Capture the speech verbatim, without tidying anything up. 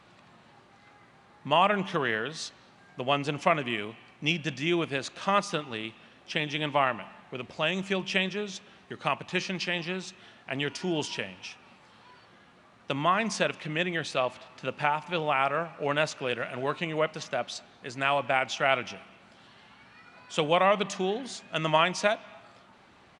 Modern careers, the ones in front of you, need to deal with this constantly changing environment, where the playing field changes, your competition changes, and your tools change. The mindset of committing yourself to the path of a ladder or an escalator and working your way up the steps is now a bad strategy. So what are the tools and the mindset?